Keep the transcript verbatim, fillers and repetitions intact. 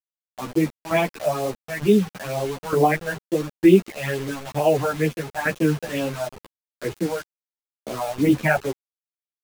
a big crack of Peggy uh, with her likeness, so to speak, and uh, all of her mission patches and uh, a short uh, recap of